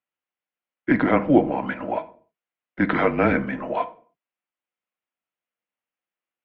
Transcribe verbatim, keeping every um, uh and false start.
Eikö hän huomaa minua? Eikö hän näe minua?